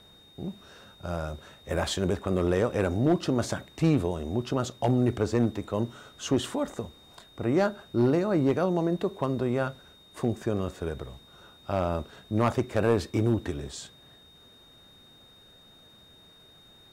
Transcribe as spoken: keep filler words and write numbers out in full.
Uh, era así una vez cuando Leo era mucho más activo y mucho más omnipresente con su esfuerzo. Pero ya Leo ha llegado el momento cuando ya funciona el cerebro. Uh, no hace carreras inútiles.